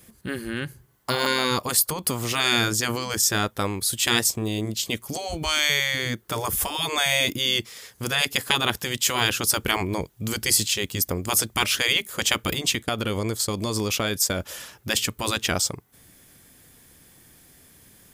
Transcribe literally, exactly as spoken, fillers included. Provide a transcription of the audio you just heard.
Угу. А ось тут вже з'явилися там сучасні нічні клуби, телефони, і в деяких кадрах ти відчуваєш, що це прям, ну, дві тисячі якийсь там двадцять перший рік, хоча б інші кадри, вони все одно залишаються дещо поза часом.